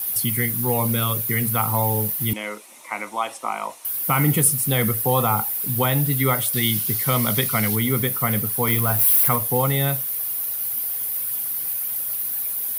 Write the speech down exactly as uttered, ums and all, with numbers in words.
you drink raw milk, you're into that whole, you know, kind of lifestyle. But I'm interested to know before that, when did you actually become a Bitcoiner? Were you a Bitcoiner before you left California?